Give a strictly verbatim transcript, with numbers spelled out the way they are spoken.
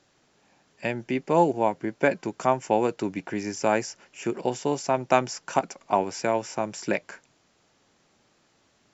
and people who are prepared to come forward to be criticised should also sometimes cut ourselves some slack